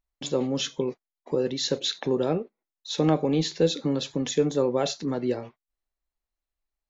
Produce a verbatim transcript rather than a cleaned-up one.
del múscul quadríceps cloral són agonistes en les funcions del vast medial.